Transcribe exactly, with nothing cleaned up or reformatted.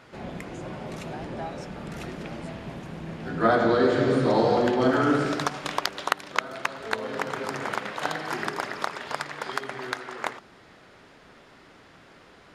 Congratulations to all the winners.